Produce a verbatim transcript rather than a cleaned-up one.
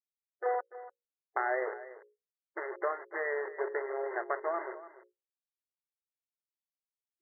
A ver, entonces yo tengo una, ¿cuánto vamos?